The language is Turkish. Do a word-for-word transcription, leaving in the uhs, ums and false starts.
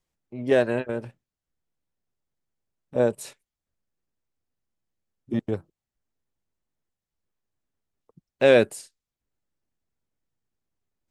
Yani evet. Evet. Büyüyor. Evet.